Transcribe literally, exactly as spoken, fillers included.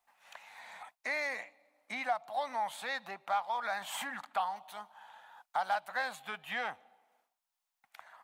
Et il a prononcé des paroles insultantes à l'adresse de Dieu.